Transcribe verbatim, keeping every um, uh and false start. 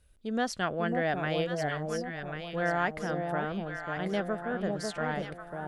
You must not wonder at my ignorance, where I come from. I never heard of a strike.